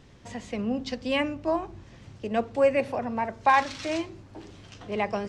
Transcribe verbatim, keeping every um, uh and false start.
Hace mucho tiempo que no puede formar parte de la conciencia